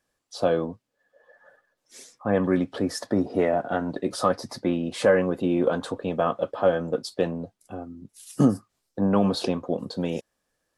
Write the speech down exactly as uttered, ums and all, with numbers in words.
So I am really pleased to be here and excited to be sharing with you and talking about a poem that's been um, enormously important to me.